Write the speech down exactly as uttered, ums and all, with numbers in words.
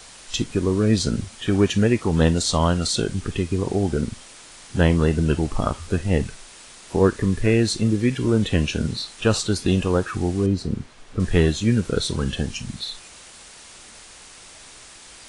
particular reason, to which medical men assign a certain particular organ, namely the middle part of the head, for it compares individual intentions just as the intellectual reason compares universal intentions.